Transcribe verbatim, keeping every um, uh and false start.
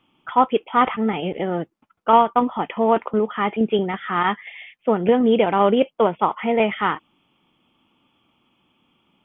ข้อผิดพลาดทางไหนเออก็ต้องขอโทษคุณลูกค้าจริงๆนะคะส่วนเรื่องนี้เดี๋ยวเรารีบตรวจสอบให้เลยค่ะ